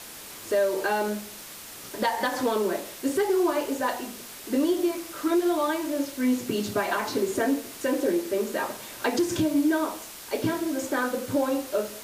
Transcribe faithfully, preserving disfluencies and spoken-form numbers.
So um, that, that's one way. The second way is that it, the media criminalizes free speech by actually cen censoring things out. I just cannot, I can't understand the point of